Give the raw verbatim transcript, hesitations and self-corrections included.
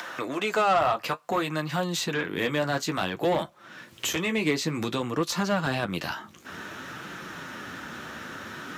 우리가 겪고 있는 현실을 외면하지 말고 주님이 계신 무덤으로 찾아가야 합니다.